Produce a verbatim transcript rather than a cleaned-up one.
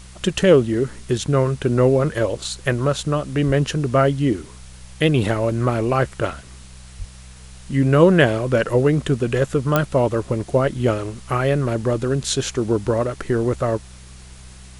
to tell you is known to no one else and must not be mentioned by you, anyhow in my lifetime. You know now that owing to the death of my father when quite young, I and my brother and sister were brought up here with our